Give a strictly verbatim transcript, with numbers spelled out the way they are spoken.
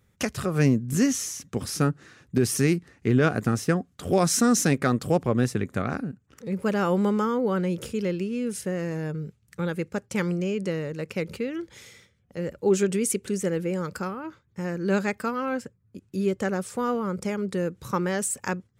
quatre-vingt-dix pour cent de ces, et là, attention, trois cent cinquante-trois promesses électorales. Et voilà, au moment où on a écrit le livre, euh, on n'avait pas terminé de, le calcul. Euh, aujourd'hui, c'est plus élevé encore. Euh, le record, il est à la fois en termes de promesses ab-